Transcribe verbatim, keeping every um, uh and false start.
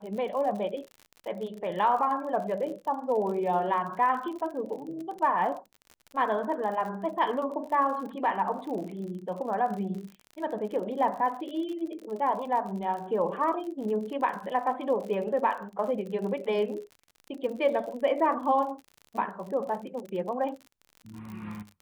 thấy mệt ôi là mệt ý. Tại vì phải lo bao nhiêu là việc ấy, xong rồi uh, làm ca kíp các thứ cũng vất vả ấy. Mà tớ nói thật là làm khách sạn lương không cao, trừ khi bạn là ông chủ thì tớ không nói làm gì. Nhưng mà tớ thấy kiểu đi làm ca sĩ với cả đi làm uh, kiểu hát ấy, thì nhiều khi bạn sẽ là ca sĩ nổi tiếng rồi bạn có thể được nhiều người biết đến, thì kiếm tiền nó cũng dễ dàng hơn. Bạn có kiểu ca sĩ nổi tiếng không đây?